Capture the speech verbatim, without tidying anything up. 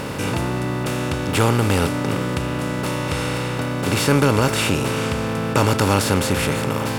John Milton. Když jsem byl mladší, pamatoval jsem si všechno.